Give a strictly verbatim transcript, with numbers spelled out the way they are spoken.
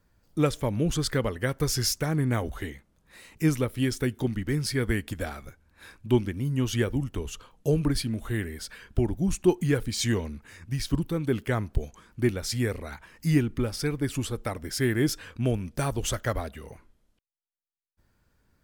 Las famosas cabalgatas están en auge. Es la fiesta y convivencia de Equidad, donde niños y adultos, hombres y mujeres, por gusto y afición, disfrutan del campo, de la sierra y el placer de sus atardeceres montados a caballo.